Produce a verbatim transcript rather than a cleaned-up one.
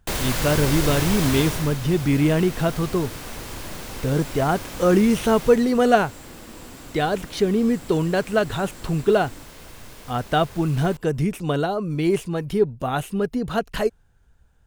एका रविवारी मेसमध्ये बिर्याणी खात होतो, तर त्यात अळी सापडली मला. त्याच क्षणी मी तोंडातला घास थुंकला. आता पुन्हा कधीच मला मेसमध्ये बासमती भात खाय